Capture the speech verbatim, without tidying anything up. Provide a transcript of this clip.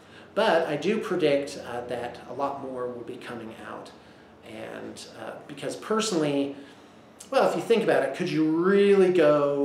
But I do predict uh, that a lot more will be coming out. And uh, because personally, well, if you think about it, could you really go